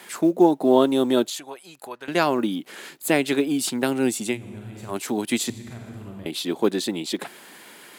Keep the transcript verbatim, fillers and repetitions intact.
出过国，你有没有吃过异国的料理？在这个疫情当中的期间，有没有很想要出国去吃吃看不同的美食，或者是你是